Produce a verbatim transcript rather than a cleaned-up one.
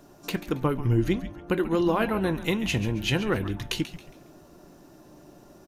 kept the boat moving, but it relied on an engine and generator to keep